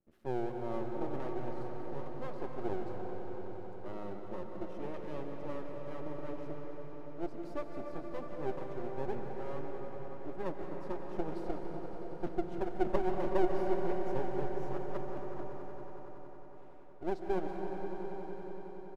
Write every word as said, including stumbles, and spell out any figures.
for um, nominating us for the Classic Award. Um, well, this year, and um, our nomination was accepted, so thank you very much, everybody. Um, we've now got the top choice of dropping all the whole subject on this. Let's go.